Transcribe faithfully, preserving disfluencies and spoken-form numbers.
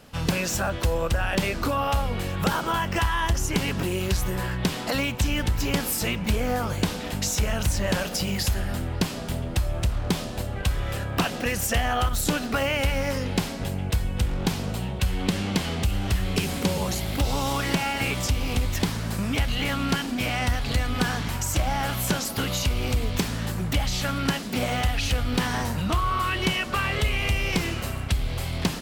Высоко далеко в облаках серебристых летит птицей белой сердце артиста. Под прицелом судьбы. И пусть пуля летит медленно, медленно, сердце стучит бешено, бешено, но не болит.